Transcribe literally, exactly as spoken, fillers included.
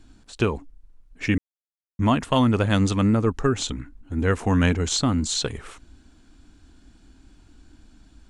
Still, she might fall into the hands of another person, and therefore made her son safe.